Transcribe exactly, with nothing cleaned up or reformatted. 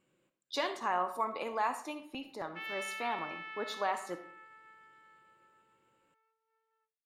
Gentile formed a lasting fiefdom for his family, which lasted